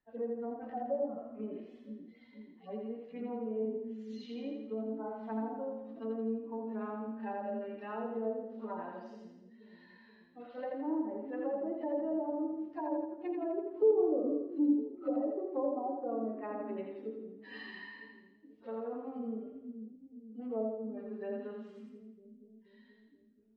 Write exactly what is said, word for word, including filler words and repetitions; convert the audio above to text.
A televisão está cada mês. Aí fui no mês X do ano passado, eu ia encontrar um cara legal de olhos claros. Eu falei, não, mas você vai deixar de olhar nos caras porque não é escuro. Com essa informação na cabeça. Então eu não, não gosto muito dessas